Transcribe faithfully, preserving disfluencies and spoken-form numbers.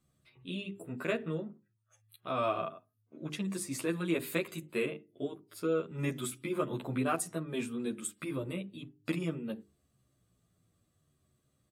И конкретно а, учените са изследвали ефектите от недоспиване, от комбинацията между недоспиване и прием на